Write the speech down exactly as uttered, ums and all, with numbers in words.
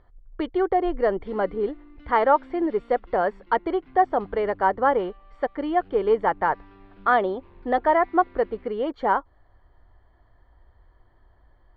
pituitary ग्रंथीमधील thyroxine receptors अतिरिक्त संप्रेरकाद्वारे सक्रिय केले जातात आणि नकारात्मक प्रतिक्रियेच्या